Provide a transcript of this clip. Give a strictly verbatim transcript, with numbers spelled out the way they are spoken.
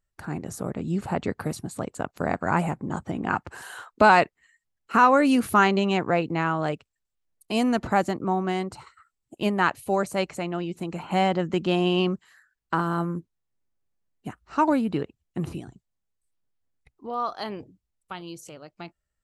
kind of, sort of. You've had your Christmas lights up forever. I have nothing up. But how are you finding it right now? Like in the present moment, in that foresight, because I know you think ahead of the game. Um, yeah. How are you doing and feeling? Well, and funny you say, like my